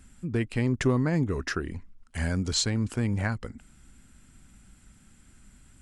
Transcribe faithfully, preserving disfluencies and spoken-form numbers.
They came to a mango tree, and the same thing happened.